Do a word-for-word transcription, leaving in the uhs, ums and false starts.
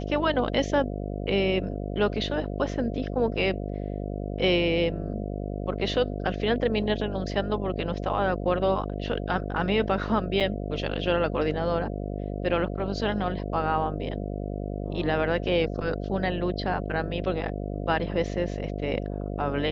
que bueno, esa, eh, lo que yo después sentí es como que, eh, porque yo al final terminé renunciando porque no estaba de acuerdo, yo, a, a mí me pagaban bien, porque yo, yo era la coordinadora, pero a los profesores no les pagaban bien. Y la verdad que fue, fue una lucha para mí porque varias veces este, hablé